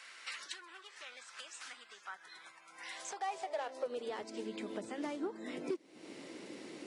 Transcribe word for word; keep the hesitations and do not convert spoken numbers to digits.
जो महंगे fairness tips नहीं दे पाता है। सो गाइस, अगर आपको मेरी आज की वीडियो पसंद आई हो